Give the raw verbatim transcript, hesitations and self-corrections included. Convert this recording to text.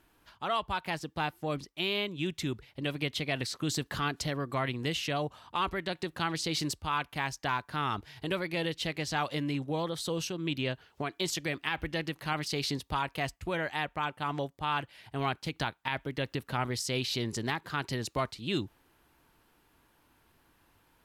on all podcasting platforms and YouTube. And don't forget to check out exclusive content regarding this show on productive conversations podcast dot com. And don't forget to check us out in the world of social media. We're on Instagram at Productive Conversations Podcast, Twitter at ProdConvoPod, and we're on TikTok at Productive Conversations. And that content is brought to you